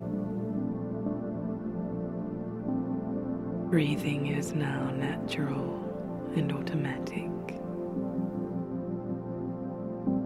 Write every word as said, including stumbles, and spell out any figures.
Breathing is now natural and automatic.